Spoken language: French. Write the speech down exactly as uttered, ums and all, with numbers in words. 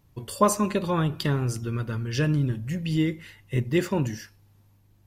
L'amendement trois cent quatre-vingt-quinze de Madame Jeanine Dubié est défendu.